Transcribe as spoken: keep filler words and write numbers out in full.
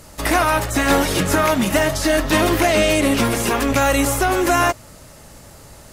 Cocktail, you told me that you've been waiting for somebody, somebody.